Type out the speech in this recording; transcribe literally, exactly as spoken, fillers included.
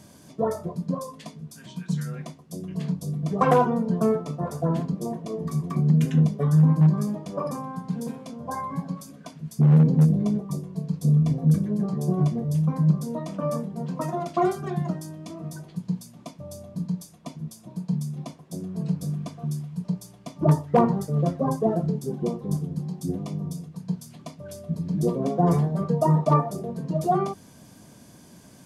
Mention this early.